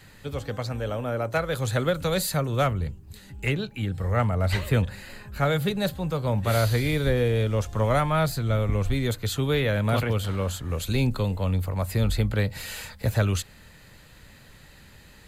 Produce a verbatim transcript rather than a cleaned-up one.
Minutos que pasan de la una de la tarde. José Alberto es saludable. Él y el programa, la sección. javefitness punto com para seguir eh, los programas, la, los vídeos que sube y además pues los, los links con, con información siempre que hace alusión.